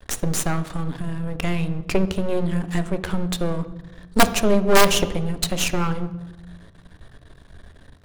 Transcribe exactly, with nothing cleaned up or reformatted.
themselves on her again, drinking in her every contour, literally worshipping at her shrine.